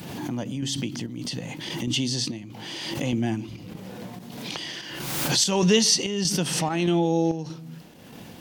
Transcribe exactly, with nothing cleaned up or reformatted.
and let you speak through me today. In Jesus' name, amen. So this is the final